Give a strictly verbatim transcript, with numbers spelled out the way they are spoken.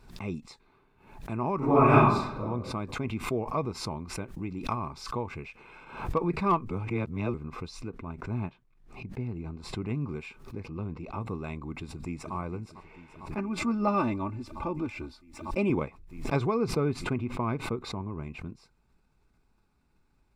eight. An odd one out alongside twenty-four other songs that really are Scottish. But we can't blame Melvin for a slip like that. He barely understood English, let alone the other languages of these islands, and was relying on his publishers. Anyway, as well as those twenty-five folk song arrangements,